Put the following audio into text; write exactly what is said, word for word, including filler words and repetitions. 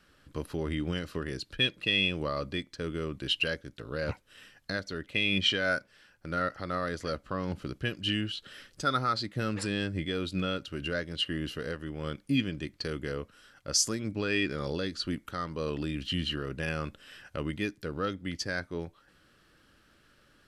before he went for his pimp cane while Dick Togo distracted the ref. After a cane shot, Henare is left prone for the pimp juice. Tanahashi comes in. He goes nuts with dragon screws for everyone, even Dick Togo. A sling blade and a leg sweep combo leaves Yujiro down. Uh, we get the rugby tackle.